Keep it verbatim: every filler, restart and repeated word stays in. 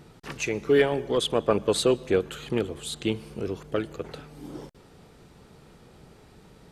Dziękuję. Głos ma pan poseł Piotr Chmielowski, Ruch Palikota.